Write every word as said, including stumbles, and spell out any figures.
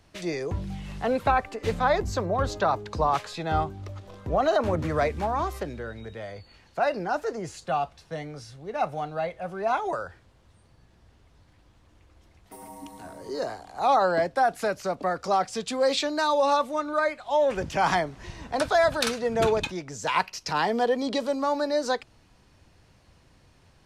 do. And in fact, if I had some more stopped clocks, you know, one of them would be right more often during the day. If I had enough of these stopped things, we'd have one right every hour. Uh, yeah, all right, that sets up our clock situation. Now we'll have one right all the time. And if I ever need to know what the exact time at any given moment is, I